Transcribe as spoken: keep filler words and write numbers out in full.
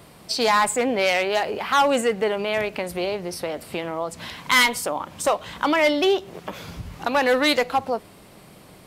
She asked in there, how is it that Americans behave this way at funerals, and so on. So I'm going to I'm going to read a couple of